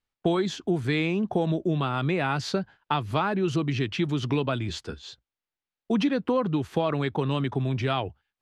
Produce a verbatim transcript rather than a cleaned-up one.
pois o veem como uma ameaça a vários objetivos globalistas. O diretor do Fórum Econômico Mundial,